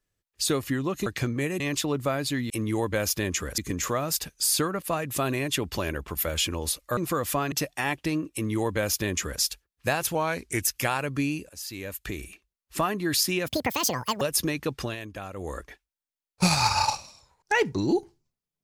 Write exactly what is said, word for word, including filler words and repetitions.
So if you're looking for a committed financial advisor in your best interest, you can trust certified financial planner professionals are looking for a fund to acting in your best interest. That's why it's got to be a C F P. Find your C F P professional at lets make a plan dot org. Hi, Boo.